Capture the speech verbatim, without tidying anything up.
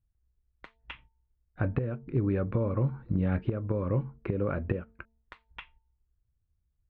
adek i wi aboro nya ki aboro kelo adek.